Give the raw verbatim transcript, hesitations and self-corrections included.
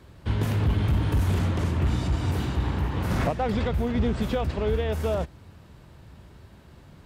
А также, как мы видим сейчас, проверяется